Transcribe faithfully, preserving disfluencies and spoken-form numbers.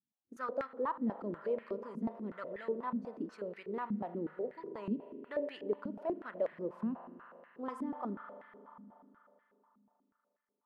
Zautoa Club là cổng game có thời gian hoạt động lâu năm trên thị trường Việt Nam và nổ hũ quốc tế, đơn vị được cấp phép hoạt động hợp pháp. Ngoài ra còn